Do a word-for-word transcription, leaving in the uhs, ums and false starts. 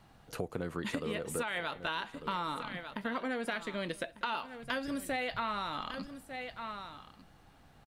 talking over each other yeah, a little bit. Sorry about that. Um, sorry about I forgot that. what I was actually going to say. Oh, I was, I was going to say, um, I was going to say, um,